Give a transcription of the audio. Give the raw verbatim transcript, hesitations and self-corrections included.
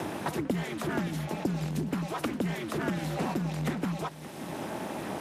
Watch the game change. Watch the game change.